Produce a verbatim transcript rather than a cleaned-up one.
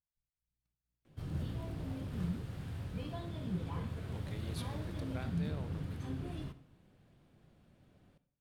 Ok, ¿es un poquito grande o...?